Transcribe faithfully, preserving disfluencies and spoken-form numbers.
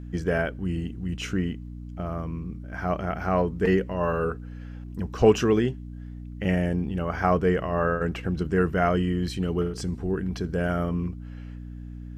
that we we treat, um, how how they are, you know, culturally, and you know how they are in terms of their values, you know, what's important to them.